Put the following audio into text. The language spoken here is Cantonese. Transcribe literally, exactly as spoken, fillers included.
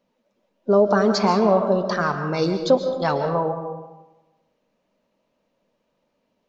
老闆請我去潭尾竹油路